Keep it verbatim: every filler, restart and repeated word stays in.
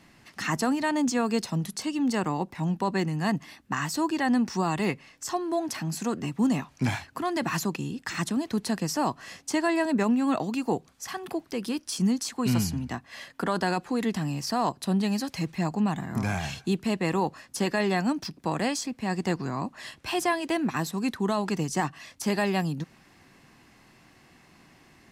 가정이라는 지역의 전투 책임자로 병법에 능한 마속이라는 부하를 선봉 장수로 내보내요. 네. 그런데 마속이 가정에 도착해서 제갈량의 명령을 어기고 산 꼭대기에 진을 치고 있었습니다. 음. 그러다가 포위를 당해서 전쟁에서 대패하고 말아요. 네. 이 패배로 제갈량은 북벌에 실패하게 되고요. 패장이 된 마속이 돌아오게 되자 제갈량이